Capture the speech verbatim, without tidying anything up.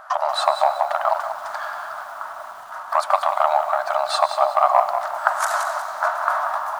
Создан батальон. двадцать пятую громовую ветерно-десантную бригаду.